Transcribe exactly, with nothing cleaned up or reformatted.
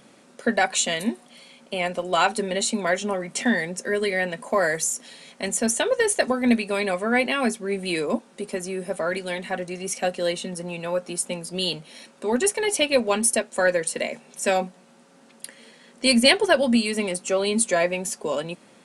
production and the law of diminishing marginal returns earlier in the course. And so some of this that we're going to be going over right now is review, because you have already learned how to do these calculations and you know what these things mean. But we're just going to take it one step farther today. So the example that we'll be using is Jolene's driving school. And you